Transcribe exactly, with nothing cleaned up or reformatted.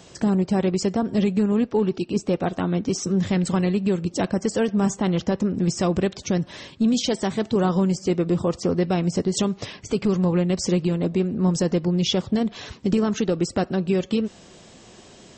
განვითარებისა და რეგიონული პოლიტიკის დეპარტამენტის ხელმძღვანელი გიორგი წაკაძე, სწორედ მასთან ერთად ვისაუბრებთ ჩვენ იმის შესახებ, თუ რა ღონისძიებები ხორციელდება იმისათვის, რომ სტიქიურ მოვლენებს რეგიონები მომზადებულნი შეხვდნენ. დილამშვიდობის ბატონო გიორგი.